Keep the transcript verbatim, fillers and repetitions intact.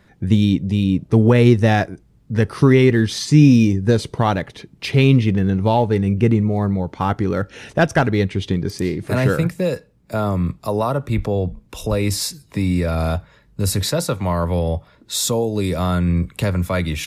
the the the way that the creators see this product changing and evolving and getting more and more popular. That's got to be interesting to see for and sure. I think that um, a lot of people place the uh, the success of Marvel solely on Kevin Feige's